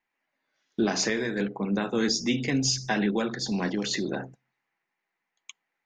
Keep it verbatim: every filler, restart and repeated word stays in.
La sede del condado es Dickens, al igual que su mayor ciudad.